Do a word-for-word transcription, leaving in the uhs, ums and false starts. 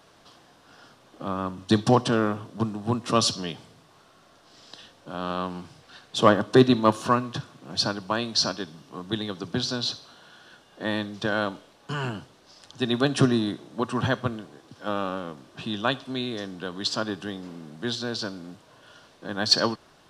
Um, the importer wouldn't, wouldn't trust me. Um, so I paid him up front. I started buying, started building up the business. And um, then eventually what would happen, uh, he liked me and uh, we started doing business, and, and I said, I would